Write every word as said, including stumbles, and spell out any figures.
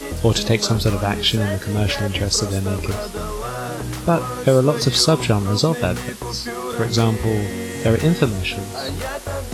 or to take some sort of action in the commercial interests of their makers. But there are lots of subgenres of adverts. For example, there are infomercials.